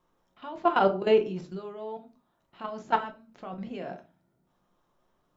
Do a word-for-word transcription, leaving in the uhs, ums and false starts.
How far away is Lorong How Sun from here?